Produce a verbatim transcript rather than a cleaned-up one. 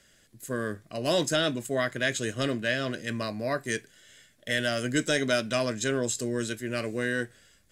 for a long time before I could actually hunt them down in my market. And uh, the good thing about Dollar General stores, if you're not aware,